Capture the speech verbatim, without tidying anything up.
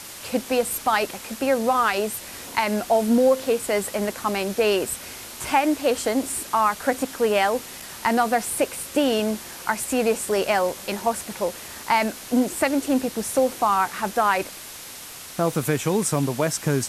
could be a spike, it could be a rise um, of more cases in the coming days. ten patients are critically ill, another sixteen are seriously ill in hospital. Um, seventeen people so far have died. Health officials on the west coast